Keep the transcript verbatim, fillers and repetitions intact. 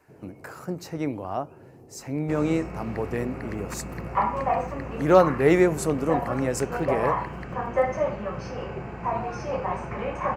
큰 책임과 생명이 담보된 일이었습니다. 이러한 레위의 후손들은 광야에서 크게